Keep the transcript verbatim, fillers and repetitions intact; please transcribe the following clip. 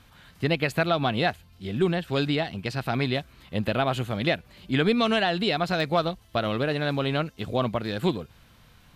tiene que estar la humanidad. Y el lunes fue el día en que esa familia enterraba a su familiar. Y lo mismo no era el día más adecuado para volver a llenar el Molinón y jugar un partido de fútbol.